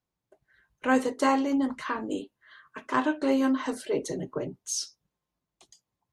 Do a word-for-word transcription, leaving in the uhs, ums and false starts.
Roedd y delyn yn canu, ac arogleuon hyfryd yn y gwynt.